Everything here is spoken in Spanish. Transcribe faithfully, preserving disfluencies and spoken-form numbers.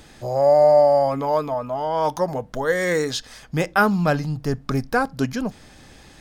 Oh, no, no, no, ¿cómo pues? Me han malinterpretado, yo no...